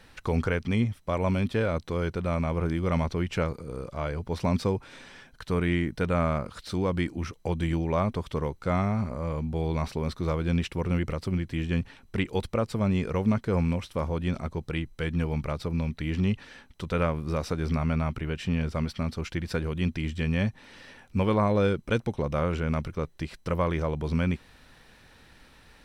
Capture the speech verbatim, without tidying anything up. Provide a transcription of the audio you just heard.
konkrétny v parlamente a to je teda návrh Igora Matoviča a jeho poslancov, ktorí teda chcú, aby už od júla tohto roka bol na Slovensku zavedený štvorňový pracovný týždeň pri odpracovaní rovnakého množstva hodín ako pri päťdňovom pracovnom týždni. To teda v zásade znamená pri väčšine zamestnancov štyridsať hodín týždenne. Novela ale predpokladá, že napríklad tých trvalých alebo zmenných